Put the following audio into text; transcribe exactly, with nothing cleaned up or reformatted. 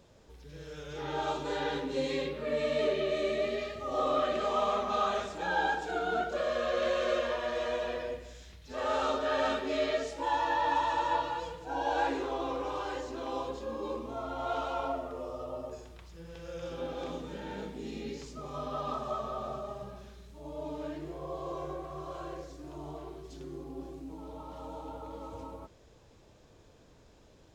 Tell them ye grieve, for your hearts go today. Tell them ye stand, for your eyes know tomorrow. Tell them ye smile, for your eyes know tomorrow.